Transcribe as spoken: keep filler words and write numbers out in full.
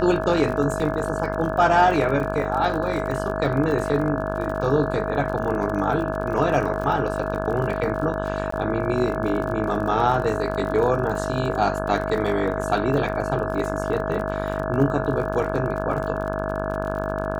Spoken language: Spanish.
adulto y entonces empiezas a comparar y a ver que, ah, güey, eso que a mí me decían y todo que era como normal, no era normal. O sea, te pongo un ejemplo, a mí mi, mi, mi mamá desde que yo nací hasta que me salí de la casa a los diecisiete, nunca tuve puerta en mi cuarto.